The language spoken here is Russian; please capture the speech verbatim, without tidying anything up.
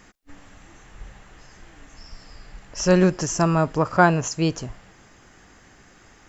салют ты самая плохая на свете